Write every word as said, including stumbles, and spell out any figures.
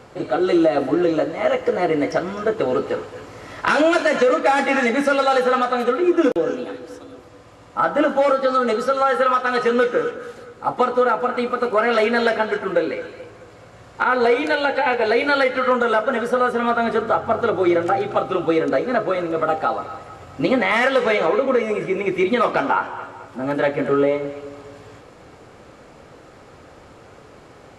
കല്ലില്ല മുള്ളില്ല നേരക്ക് നേരെ ചന്ത ചോറുത്തരും അങ്ങനത്തെ ചെറുക്കാട്ടിട്ട് നബി സല്ലല്ലാഹു അലൈഹി വസല്ലം തങ്ങൾ ഇതിൽ പോറില്ല അതിൽ പോറ് ചെന്നു നബി സല്ലല്ലാഹു അലൈഹി വസല്ലം തങ്ങൾ ചെന്നിട്ട് അപ്പുറത്തൂർ അപ്പുറത്തെ ഇപ്പുറത്തെ കുറെ ലൈനെല്ലാം കണ്ടിട്ടുണ്ടല്ലേ ആ ലൈനെല്ലാം ലൈനെല്ലാം ഇട്ടിട്ടുണ്ടല്ലോ അപ്പൊ നബി സല്ലല്ലാഹു അലൈഹി വസല്ലം തങ്ങൾ ചെറുത്ത് അപ്പുറത്തിൽ പോയിരണ്ട ഇപ്പുറത്തിലും പോയിരണ്ട ഇങ്ങനെ പോയി നിങ്ങൾ വിടക്കാവാ നിങ്ങൾ നേരിൽ പോയി അവിടെ കൂടെ നിങ്ങൾ തിരിഞ്ഞു നോക്കണ്ട നിങ്ങൾ എന്താക്കിയിട്ടുള്ളേ